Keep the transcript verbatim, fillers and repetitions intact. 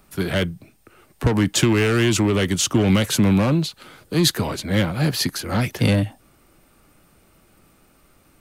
that had probably two areas where they could score maximum runs. These guys now, they have six and eight. Yeah.